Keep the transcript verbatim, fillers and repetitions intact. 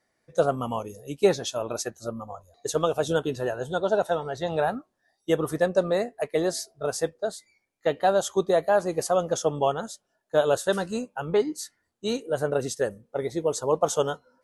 receptes en memòria. I què és això, els receptes en memòria? Deixeu-me que faci una pinzellada. És una cosa que fem amb la gent gran i aprofitem també aquelles receptes que cadascú té a casa i que saben que són bones, que les fem aquí amb ells i les enregistrem, perquè així qualsevol persona